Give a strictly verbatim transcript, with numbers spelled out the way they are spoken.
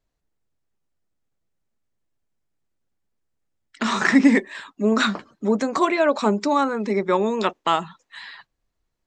아 그게 뭔가 모든 커리어를 관통하는 되게 명언 같다.